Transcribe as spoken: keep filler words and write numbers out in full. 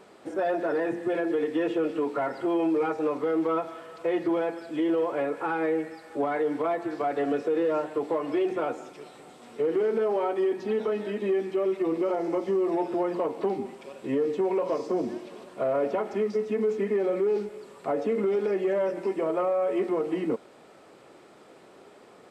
Sent an S P L M delegation to Khartoum last November. Edward, Lino, and I were invited by the Messiah to convince us.